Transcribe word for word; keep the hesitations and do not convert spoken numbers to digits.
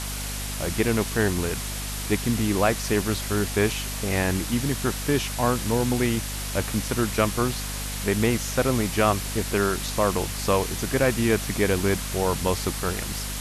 uh, get an aquarium lid. They can be lifesavers for your fish, and even if your fish aren't normally uh, considered jumpers, they may suddenly jump if they're startled. So it's a good idea to get a lid for most aquariums.